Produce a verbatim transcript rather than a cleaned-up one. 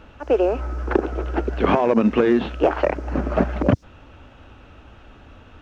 Copy, dear. To Holloman, please. Yes, sir.